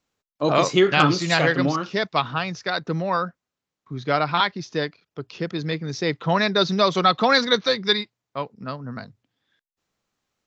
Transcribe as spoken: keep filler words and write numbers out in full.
Oh, because oh, here comes now, Scott here comes Kip behind Scott D'Amore, who's got a hockey stick, but Kip is making the save. Konnan doesn't know, so now Konnan's going to think that he... Oh, no, never mind.